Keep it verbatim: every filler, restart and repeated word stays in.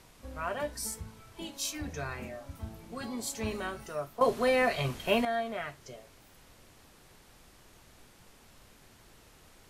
Products: Heat Shoe Dryer, Wooden Stream Outdoor Footwear, and Canine Active.